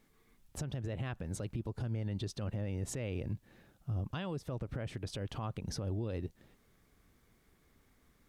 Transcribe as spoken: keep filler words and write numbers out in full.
sometimes that happens. Like people come in and just don't have anything to say. And um, I always felt the pressure to start talking, so I would.